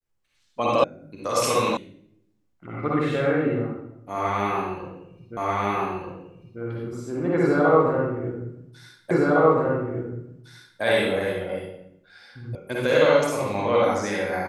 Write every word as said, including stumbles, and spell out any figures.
وانت انت اصلا. انا بحب الشعريه. اه. اه. بس بس ليك زيارات يعني كده. زيارات يعني كده. ايوه ايوه ايوه. انت ايه رايك اصلا في موضوع العزية ده؟